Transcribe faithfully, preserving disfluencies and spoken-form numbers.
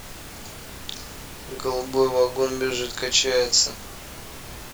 голубой вагон бежит качается